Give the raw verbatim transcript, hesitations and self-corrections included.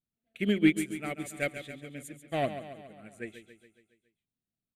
Kimmy Weeks is now establishing women's empowerment organizations.